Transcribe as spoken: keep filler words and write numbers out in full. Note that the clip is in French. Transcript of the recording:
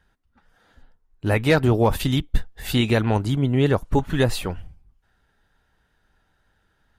La guerre du roi Philippe fit également diminuer leur population.